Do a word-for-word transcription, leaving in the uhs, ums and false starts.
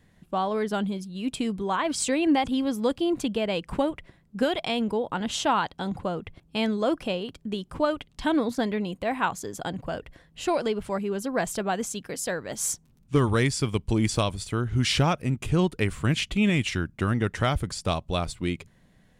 followers on his YouTube live stream that he was looking to get a, quote, good angle on a shot, unquote, and locate the, quote, tunnels underneath their houses, unquote, shortly before he was arrested by the Secret Service. The race of the police officer who shot and killed a French teenager during a traffic stop last week